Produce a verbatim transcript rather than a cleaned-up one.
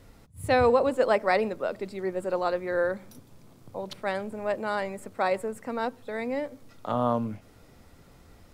So what was it like writing the book? Did you revisit a lot of your old friends and whatnot? Any surprises come up during it? Um,